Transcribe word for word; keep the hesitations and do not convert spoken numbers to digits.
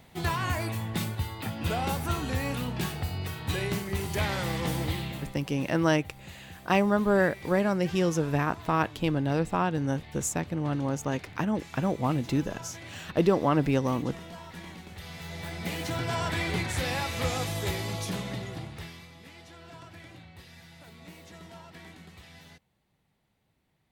Thinking and like I remember right on the heels of that thought came another thought, and the the second one was like I don't I don't want to do this. I don't want to be alone with